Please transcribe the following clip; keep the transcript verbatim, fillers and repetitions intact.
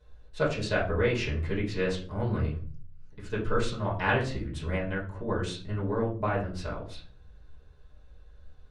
Such a separation could exist only if the personal attitudes ran their course in a world by themselves.